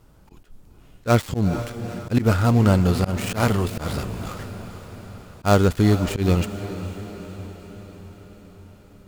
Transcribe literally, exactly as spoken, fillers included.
درسخون بود ولی به همون اندازه هم شر و سرزبون دار. هر دفعه یه گوشه دانش